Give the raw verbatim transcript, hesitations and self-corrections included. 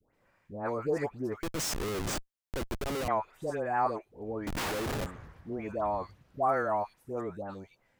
Now, I was able to do this is take the dummy off, set it out where you place him, move the dog, fire it off, throw the dummy,